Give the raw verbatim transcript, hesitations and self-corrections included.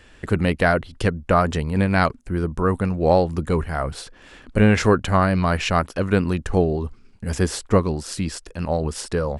I could make out he kept dodging in and out through the broken wall of the goat house, but in a short time my shots evidently told, as his struggles ceased and all was still.